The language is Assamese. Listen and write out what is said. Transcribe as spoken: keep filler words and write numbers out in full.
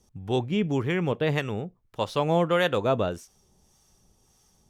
বগী বুঢ়ীৰ মতে হেনো ফচঙৰ দৰে দগাবাজ